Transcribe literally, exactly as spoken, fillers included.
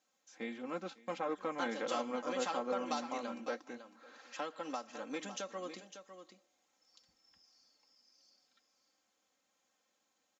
সেই জন্য তো শাহরুখ খান হয়ে গেল। আমরা কোথায় সাধারণ বাদ দিলাম বাদ দিলাম শাহরুখ খান বাদ দিলাম মিঠুন চক্রবর্তী চক্রবর্তী